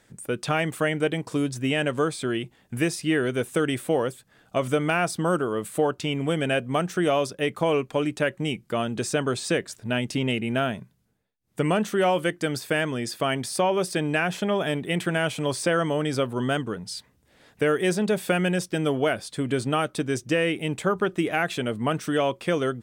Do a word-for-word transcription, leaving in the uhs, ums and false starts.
the time frame that includes the anniversary, this year the thirty-fourth, of the mass murder of fourteen women at Montreal's École Polytechnique on December sixth, nineteen eighty-nine. The Montreal victims' families find solace in national and international ceremonies of remembrance. There isn't a feminist in the West who does not to this day interpret the action of Montreal killer